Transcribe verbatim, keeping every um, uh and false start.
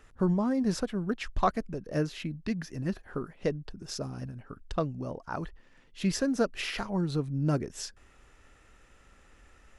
Her mind is such a rich pocket that as she digs in it, her head to the side and her tongue well out, she sends up showers of nuggets.